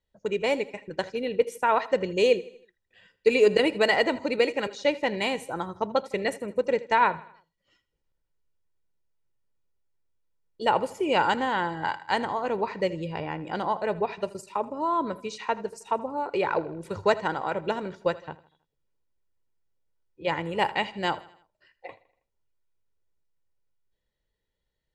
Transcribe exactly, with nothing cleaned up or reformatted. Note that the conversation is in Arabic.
خدي بالك احنا داخلين البيت الساعه واحدة بالليل. تقول لي قدامك بني ادم، خدي بالك انا مش شايفه الناس، انا هخبط في الناس من كتر التعب. لا بصي، انا انا اقرب واحده ليها، يعني انا اقرب واحده في اصحابها، ما فيش حد في اصحابها يعني، وفي اخواتها انا اقرب لها من اخواتها. يعني لا احنا.